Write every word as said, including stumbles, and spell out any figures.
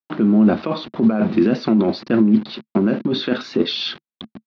simplement la force probable des ascendances thermiques en atmosphère sèche.